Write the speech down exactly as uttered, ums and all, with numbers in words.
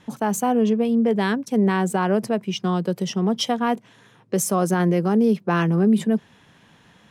مختصر راجع به این بدم که نظرات و پیشنهادات شما چقدر به سازندگان یک برنامه میتونه